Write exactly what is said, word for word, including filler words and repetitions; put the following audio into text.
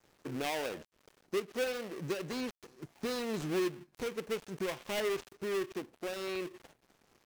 knowledge. They claimed that these things would take a person to a higher spiritual plane,